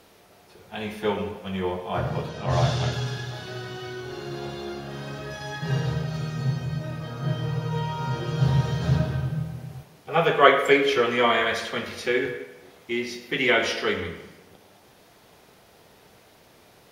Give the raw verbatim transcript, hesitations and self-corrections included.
to any film on your iPod or iPhone. Another great feature on the I M S twenty-two is video streaming.